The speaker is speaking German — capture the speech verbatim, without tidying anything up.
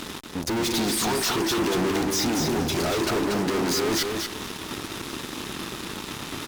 Durch die Fortschritte der Medizin und die Alterung der Gesellschaft